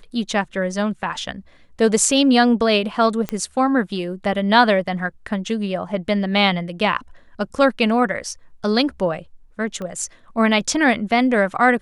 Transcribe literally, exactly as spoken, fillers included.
each after his own fashion, though the same young blade held with his former view that another than her conjugal had been the man in the gap, a clerk in orders, a link boy, virtuous, or an itinerant vendor of articles